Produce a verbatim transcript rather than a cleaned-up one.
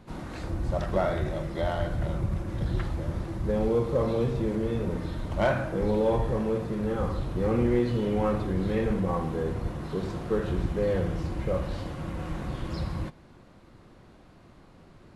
supply of gas and then we'll come with you immediately. Huh? They will all come with you now. The only reason we wanted to remain in Bombay was to purchase vans, trucks.